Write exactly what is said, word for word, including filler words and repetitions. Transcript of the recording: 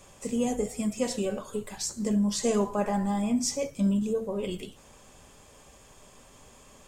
Tría de Ciencias Biológicas del Museo Paranaense Emilio Goeldi.